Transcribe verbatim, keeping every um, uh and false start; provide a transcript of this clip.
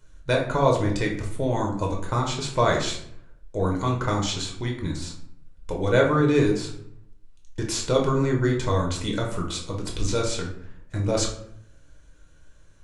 That cause may take the form of a conscious vice or an unconscious weakness, but whatever it is, it stubbornly retards the efforts of its possessor and thus